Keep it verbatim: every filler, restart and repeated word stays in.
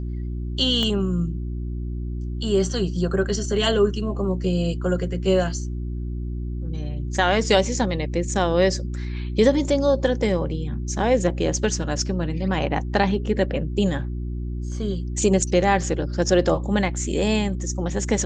Y, y esto, y yo creo que eso sería lo último como que con lo que te quedas. Eh, ¿Sabes? Yo a veces también he pensado eso. Yo también tengo otra teoría, ¿sabes? De aquellas personas que mueren de manera trágica y repentina, Sí, sin esperárselo, o sea, sobre todo como en accidentes, como esas que